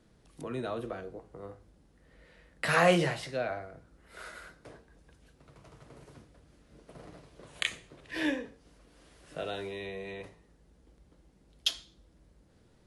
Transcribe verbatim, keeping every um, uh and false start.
멀리 나오지 말고 어. 가 이 자식아. 사랑해.